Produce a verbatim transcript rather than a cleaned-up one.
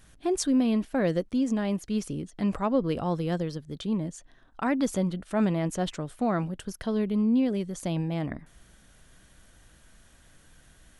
Hence we may infer that these nine species, and probably all the others of the genus, are descended from an ancestral form which was colored in nearly the same manner.